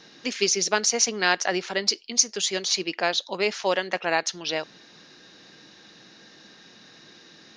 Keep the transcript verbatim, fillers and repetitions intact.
Els edificis van ser assignats a diferents institucions cíviques o bé foren declarats museu.